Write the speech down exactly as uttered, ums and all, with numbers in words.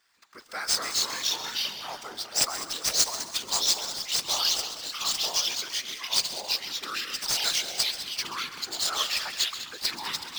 With vast research, authors and scientists negotiate histories, discussions, dreams about